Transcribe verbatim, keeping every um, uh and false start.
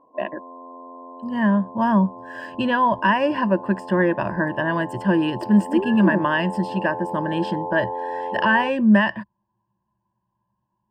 better. Yeah, wow. You know, I have a quick story about her that I wanted to tell you. It's been sticking in my Ooh. mind since she got this nomination, but I met